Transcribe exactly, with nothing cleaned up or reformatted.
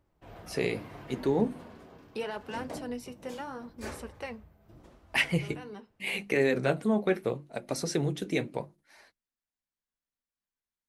Sí. ¿Y tú? Y a la plancha no hiciste nada, no sartén, no grande. Que de verdad no me acuerdo. Pasó hace mucho tiempo.